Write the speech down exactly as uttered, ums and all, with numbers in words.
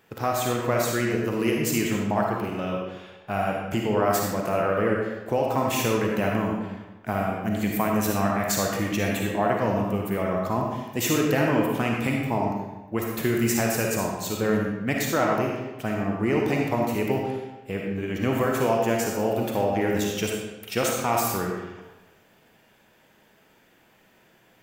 The past zero Quest three, the, the latency is remarkably low. Uh, people were asking about that earlier. Qualcomm showed a demo, uh, and you can find this in our X R two Gen two article on boat V R dot com. They showed a demo of playing ping pong with two of these headsets on. So they're in mixed reality, playing on a real ping pong table. There's no virtual objects involved at all here. This is just, just passed through.